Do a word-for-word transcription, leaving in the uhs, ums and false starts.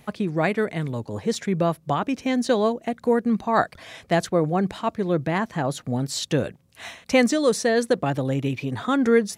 Hockey writer and local history buff Bobby Tanzillo at Gordon Park. That's where one popular bathhouse once stood. Tanzillo says that by the late eighteen hundreds,